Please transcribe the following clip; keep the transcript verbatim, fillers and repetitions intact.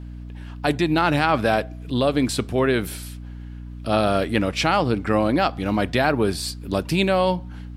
I did not have that loving, supportive, uh, you know, childhood growing up. You know, my dad was Latino,